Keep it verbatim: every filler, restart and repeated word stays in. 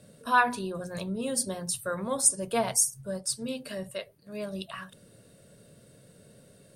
The party was an amusement for most of the guests, but Mirko felt really out of it.